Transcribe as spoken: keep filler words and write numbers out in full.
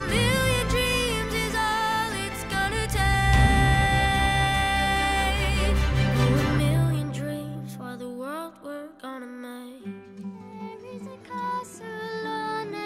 Million dreams is all it's gonna take. Oh, a million dreams for the world we're gonna make.